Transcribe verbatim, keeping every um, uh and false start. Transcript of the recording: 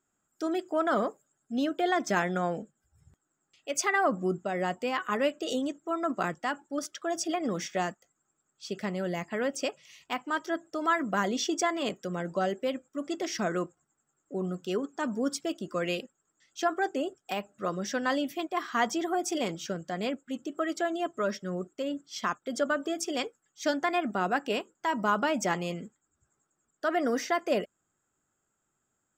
তুমি কোনো Nutella jar নও। এছাড়াও বুধবার রাতে আরও একটি ইঙ্গিতপূর্ণ বার্তা পোস্ট করেছিলেন নুসরাত। সেখানেও লেখা রয়েছে, একমাত্র তোমার বালিশই জানে তোমার গল্পের প্রকৃত স্বরূপ, অন্য কেউ তা বুঝবে কি করে। সম্প্রতি এক প্রমোশনাল ইভেন্টে হাজির হয়েছিলেন সন্তানের বৃত্তি পরিচয় নিয়ে প্রশ্ন উঠতেই সাপটে জবাব দিয়েছিলেন, সন্তানের বাবাকে তার বাবাই জানেন। তবে নুসরাতের